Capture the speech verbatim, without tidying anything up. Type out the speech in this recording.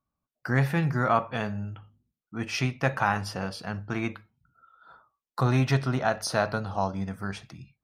Griffin grew up in Wichita, Kansas and played collegiately at Seton Hall University.